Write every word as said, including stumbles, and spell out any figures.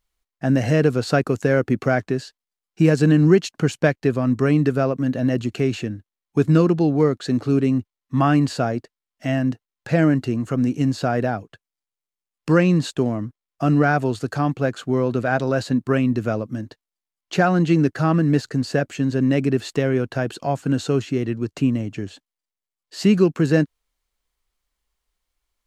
and the head of a psychotherapy practice, he has an enriched perspective on brain development and education, with notable works including Mindsight and Parenting from the Inside Out. Brainstorm unravels the complex world of adolescent brain development, challenging the common misconceptions and negative stereotypes often associated with teenagers. Siegel presents